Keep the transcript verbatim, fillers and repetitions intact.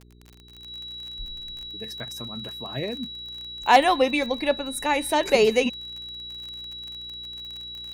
You'd expect someone to fly in? I know, maybe you're looking up at the sky sunbathing.